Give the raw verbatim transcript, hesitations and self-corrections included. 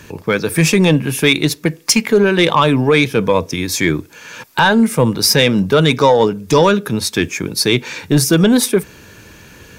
where the fishing industry is particularly irate about the issue. And from the same Donegal Doyle constituency is the Minister